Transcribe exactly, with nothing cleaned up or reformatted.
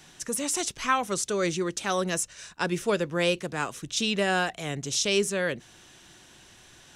Because they're such powerful stories. You were telling us uh, before the break about Fuchida and DeShazer and